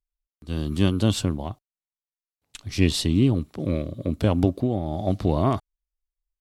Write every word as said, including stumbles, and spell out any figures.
d'un, d'un seul bras. J'ai essayé, on, on, on perd beaucoup en, en poids. Hein.